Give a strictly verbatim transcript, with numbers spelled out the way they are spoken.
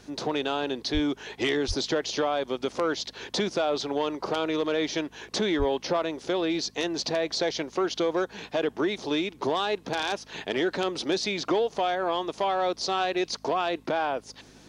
twenty-nine and two. Here's the stretch drive of the first two thousand one Crown Elimination two-year-old trotting fillies. Ends tag session first over, had a brief lead, Glide Path, and here comes Missy's Goldfire on the far outside. It's Glide Path.